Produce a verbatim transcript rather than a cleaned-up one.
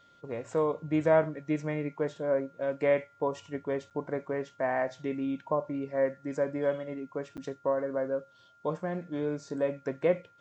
Okay, so these are these many requests: uh, uh, get, post request, put request, patch, delete, copy, head. These are these are many requests which is provided by the Postman. We will select the get